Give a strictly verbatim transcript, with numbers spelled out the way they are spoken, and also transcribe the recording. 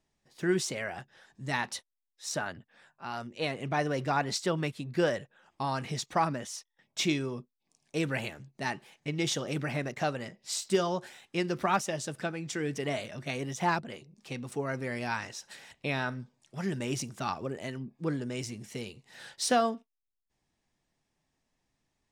through Sarah, that son. Um, and, and by the way, God is still making good on his promise to Abraham, that initial Abrahamic covenant, still in the process of coming true today. Okay, it is happening, okay, before our very eyes. And what an amazing thought, what an, and what an amazing thing. So